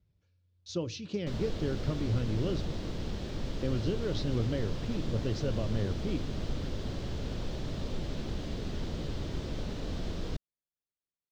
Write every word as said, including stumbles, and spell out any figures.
So if she can't get there, come behind Elizabeth. It was interesting with Mayor Pete, what they said about Mayor Pete.